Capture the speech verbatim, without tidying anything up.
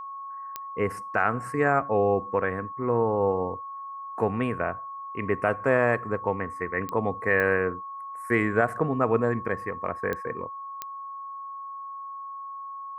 estancia o, por ejemplo, comida, invitarte de comer, si ven como que, si das como una buena impresión, por así decirlo.